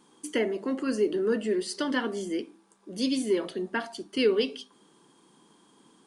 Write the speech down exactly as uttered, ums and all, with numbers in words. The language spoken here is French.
Le système est composé de modules standardisés, divisés entre une partie théorique